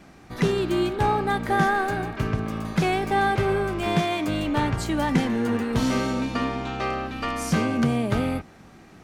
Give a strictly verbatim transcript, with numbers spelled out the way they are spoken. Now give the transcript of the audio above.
霧の中気だるげに街は眠る